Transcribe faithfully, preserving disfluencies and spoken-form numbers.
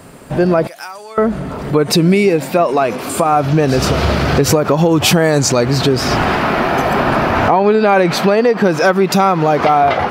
It's been like an hour, but to me it felt like five minutes. It's like a whole trance, like it's just, I don't really know how to explain it, because every time like I